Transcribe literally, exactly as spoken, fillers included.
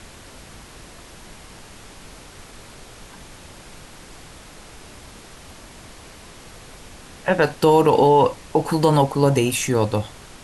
Evet doğru, o okuldan okula değişiyordu.